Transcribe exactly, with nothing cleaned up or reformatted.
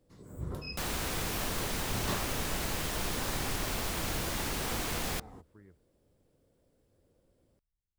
Free of